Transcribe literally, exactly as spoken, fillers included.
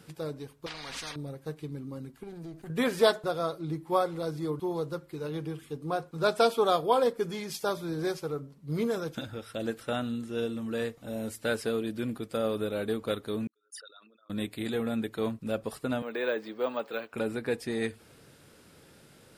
ته د خپل مشال مرکه کې ملمانه کړی دي. ډیر زیات دغه لیکوال راځي او تو ادب کې دغه ډیر خدمات دا تاسو راغواړئ کدي تاسو دې سره مینه ده. خالد خان زه لمړی ستاسو اوریدونکو ته او د رادیو کارکونکو سلامونه او نیکی هیله وړاندې کوم. دا پوښتنه مې ډیره عجیبه مطرح کړه ځکه چې